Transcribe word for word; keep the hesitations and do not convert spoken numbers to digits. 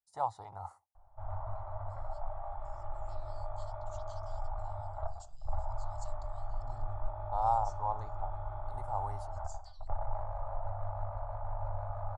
叫谁呢？啊，多丽卡，丽卡我也喜欢。